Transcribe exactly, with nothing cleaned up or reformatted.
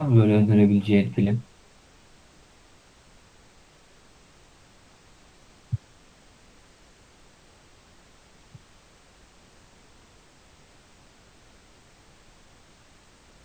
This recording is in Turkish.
Böyle önerebileceğin film.